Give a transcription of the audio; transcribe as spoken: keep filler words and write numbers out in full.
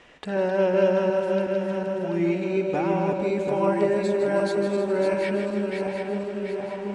Death, we bow before his resurrection.